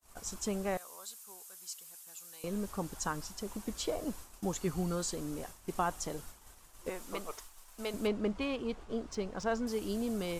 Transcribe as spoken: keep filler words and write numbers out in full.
så tænker jeg også på, at vi skal have personale med kompetence til at kunne betjene måske hundrede senge mere. Det er bare et tal. Øh, men, men, men, men det er et, en ting. Og så er jeg sådan set enig med,